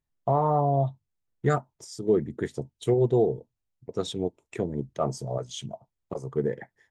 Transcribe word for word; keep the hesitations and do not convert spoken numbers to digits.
ああ、いや、すごいびっくりした。ちょうど、私も去年行ったんですよ、淡路島。家族で。